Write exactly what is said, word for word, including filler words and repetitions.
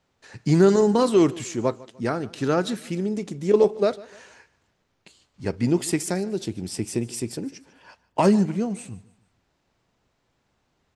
İnanılmaz örtüşüyor. Bak yani Kiracı filmindeki diyaloglar ya bin dokuz yüz seksen yılında çekilmiş seksen iki seksen üç aynı biliyor musun?